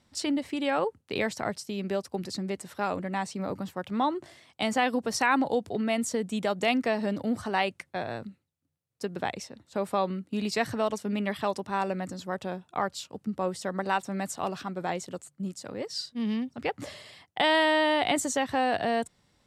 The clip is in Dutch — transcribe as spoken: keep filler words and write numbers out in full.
in de video. De eerste arts die in beeld komt is een witte vrouw. Daarna zien we ook een zwarte man. En zij roepen samen op om mensen die dat denken hun ongelijk uh, te bewijzen. Zo van, jullie zeggen wel dat we minder geld ophalen met een zwarte arts op een poster, maar laten we met z'n allen gaan bewijzen dat het niet zo is. Mm-hmm. Snap je? Uh, en ze zeggen... Uh,